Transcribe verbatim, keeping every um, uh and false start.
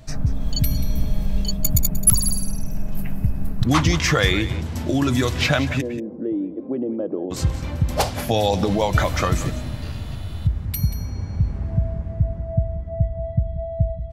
Would you trade all of your Champions League winning medals for the World Cup trophy?